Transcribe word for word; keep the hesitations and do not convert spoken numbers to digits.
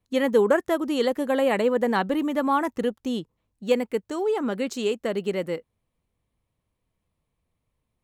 எனது உடற்தகுதி இலக்குகளை அடைவதன் அபரிமிதமான திருப்தி எனக்கு தூய மகிழ்ச்சியைத் தருகிறது.